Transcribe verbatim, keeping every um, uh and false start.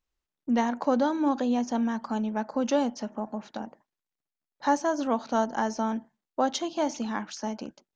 در کدام موقعیت مکانی و کجا اتفاق افتاد؟ پس از رخداد از آن با چه کسی حرف زدید؟